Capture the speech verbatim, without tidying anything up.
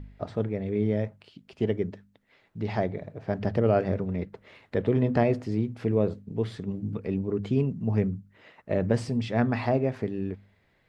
آثار جانبية ك- كتيرة جدا. دي حاجة، فأنت هتبعد على الهرمونات. أنت بتقول إن أنت عايز تزيد في الوزن. بص، الم- البروتين مهم، آه، بس مش أهم حاجة في